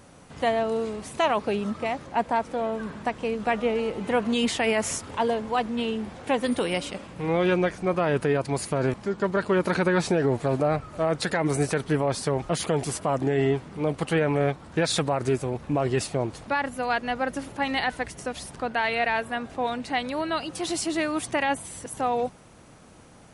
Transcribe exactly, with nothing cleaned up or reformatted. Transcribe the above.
Te starochoinkę, a ta to takie bardziej drobniejsza jest, ale ładniej prezentuje się. No jednak nadaje tej atmosfery, tylko brakuje trochę tego śniegu, prawda? A czekamy z niecierpliwością, aż w końcu spadnie i no, poczujemy jeszcze bardziej tą magię świąt. Bardzo ładne, bardzo fajny efekt to wszystko daje razem w połączeniu, no i cieszę się, że już teraz są